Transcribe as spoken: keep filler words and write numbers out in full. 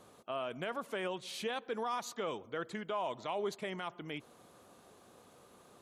Uh, never failed. Shep and Roscoe, their two dogs, always came out to meet.